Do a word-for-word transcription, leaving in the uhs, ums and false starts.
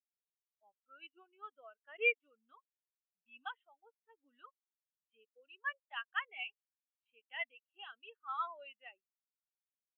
অপ্রয়োজনীয় দরকারের জন্য বীমা সংস্থাগুলো যে পরিমাণ টাকা নেয় সেটা দেখে আমি হাঁ হয়ে যাই।